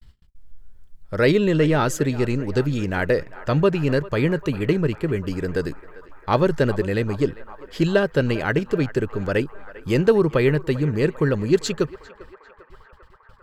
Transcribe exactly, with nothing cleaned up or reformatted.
ரயில் நிலைய ஆசிரியரின் உதவியை நாட தம்பதியினர் பயணத்தை இடைமறிக்க வேண்டியிருந்தது. அவர் தனது நிலைமையில், ஹில்லா தன்னை அடைத்து வைத்திருக்கும் வரை எந்தவொரு பயணத்தையும் மேற்கொள்ள முயற்சிக்கக்